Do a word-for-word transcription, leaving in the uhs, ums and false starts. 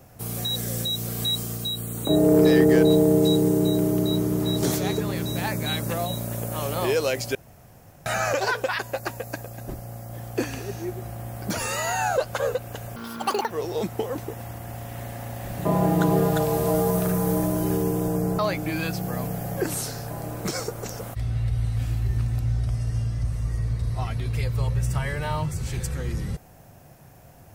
Yeah, you're good. He's acting like a fat guy, bro. I don't know. He likes to. For a little more, bro. I like do this, bro. Oh, dude can't fill up his tire now. So shit's crazy.